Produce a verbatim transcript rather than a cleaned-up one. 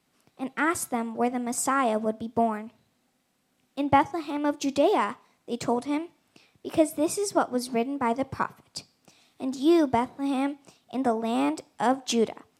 and asked them where the Messiah would be born. "In Bethlehem of Judea," they told him, "because this is what was written by the prophet. And you, Bethlehem, in the land of Judah,